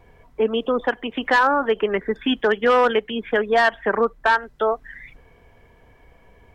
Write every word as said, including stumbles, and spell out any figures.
emito un certificado de que necesito yo, Leticia Ollar, Cerrut tanto,